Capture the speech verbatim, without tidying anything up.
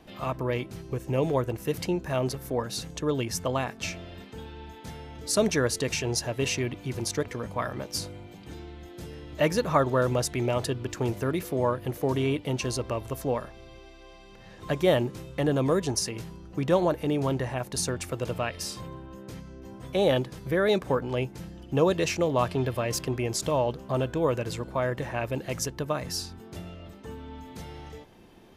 Operate with no more than fifteen pounds of force to release the latch. Some jurisdictions have issued even stricter requirements. Exit hardware must be mounted between thirty-four and forty-eight inches above the floor. Again, in an emergency, we don't want anyone to have to search for the device. And, very importantly, no additional locking device can be installed on a door that is required to have an exit device.